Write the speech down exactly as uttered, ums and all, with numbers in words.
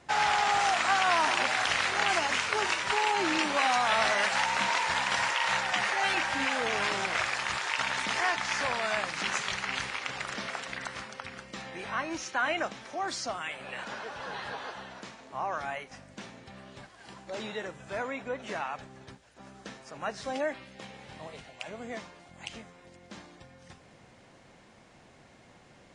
Oh, oh, what a good boy you are. Thank you. Excellent. The Einstein of porcine. All right. Well, you did a very good job. So, Mudslinger, I want you to come right over here. Right here.